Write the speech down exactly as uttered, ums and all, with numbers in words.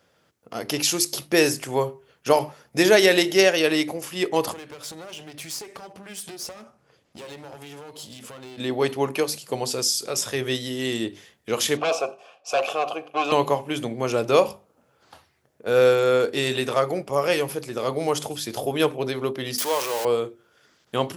à quelque chose qui pèse, tu vois. Genre, déjà, il y a les guerres, il y a les conflits entre les personnages, mais tu sais qu'en plus de ça, il y a les morts-vivants qui, enfin, les, les White Walkers qui commencent à, se à se réveiller. Et- genre, je sais pas, ça, ça crée un truc pesant encore plus, donc moi j'adore. Euh, et les dragons, pareil, en fait, les dragons, moi je trouve c'est trop bien pour développer l'histoire. Genre, euh, et en plus,